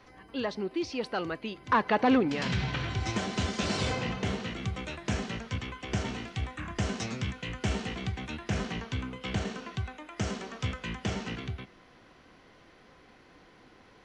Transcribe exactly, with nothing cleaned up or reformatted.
Les notícies del matí a Catalunya.